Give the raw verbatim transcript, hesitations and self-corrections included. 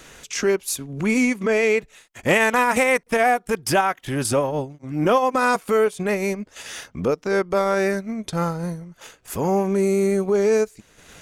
trips we've made, and I hate that the doctors all know my first name, but they're buying time for me with you.